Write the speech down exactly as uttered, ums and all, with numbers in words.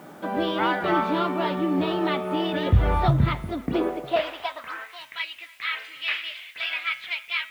With it, them genre, you name I did it. So hot, sophisticated.